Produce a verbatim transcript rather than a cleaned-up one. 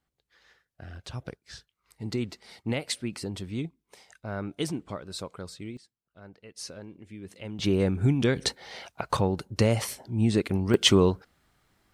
uh, topics. Indeed, next week's interview um, isn't part of the Sockrell series, and it's an interview with M J M Hoendert uh, called Death, Music and Ritual.